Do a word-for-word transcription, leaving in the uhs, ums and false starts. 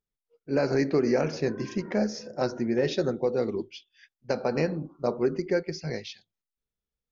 Les editorials científiques es divideixen en quatre grups, depenent de la política que segueixen.